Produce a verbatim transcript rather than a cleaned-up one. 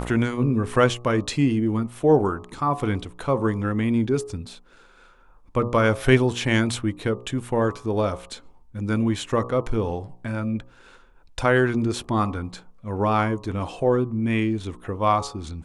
afternoon, refreshed by tea, we went forward, confident of covering the remaining distance. But by a fatal chance, we kept too far to the left, and then we struck uphill, and, tired and despondent, arrived in a horrid maze of crevasses and